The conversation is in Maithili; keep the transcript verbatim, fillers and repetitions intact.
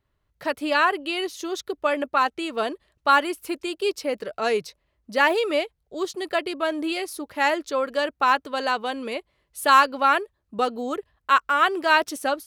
खथियार गिर शुष्क पर्णपाती वन पारिस्थितिकी क्षेत्र अछि जाहिमे उष्णकटिबन्धीय सुखायल चौड़गर पात वला वनमे सागवान, बगूर आ आन गाछसब